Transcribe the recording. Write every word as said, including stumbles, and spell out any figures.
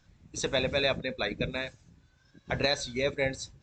इससे पहले पहले आपने अप्लाई करना है। एड्रेस ये है फ्रेंड्स,